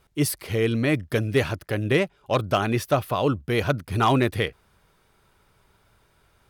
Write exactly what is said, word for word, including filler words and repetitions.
اس کھیل میں گندے ہتھ کنڈے اور دانستہ فاؤل بے حد گھناؤنے تھے۔